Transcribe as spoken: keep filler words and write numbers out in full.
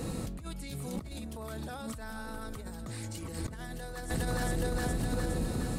Beautiful people love Zambia. See the land of the